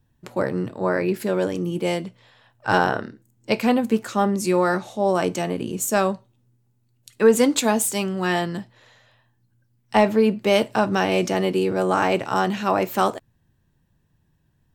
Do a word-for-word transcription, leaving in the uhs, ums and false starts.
important or you feel really needed. Um, it kind of becomes your whole identity. So it was interesting when every bit of my identity relied on how I felt.